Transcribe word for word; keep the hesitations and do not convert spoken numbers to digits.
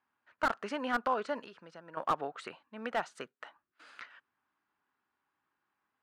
Tarttisin ihan toisen ihmisen minun avuksi, niin mitäs sitten?